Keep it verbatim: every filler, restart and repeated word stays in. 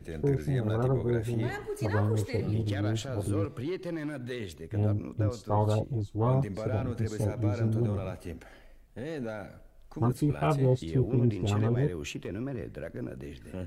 Te întârziem la tipografie. Mai am puțin, acum termin. Chiar așa, zor, prietene, nădejde, că doar nu dau turci. Un timpăranul trebuie să apară întotdeauna la timp. E, da, cum îți place? E unul din cele mai reușite numere, dragă nădejde.